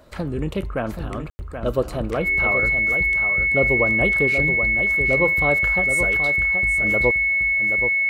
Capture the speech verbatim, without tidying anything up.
ten lunatic ground pound, level ten life power, level one night vision, level five cat sight, and level and level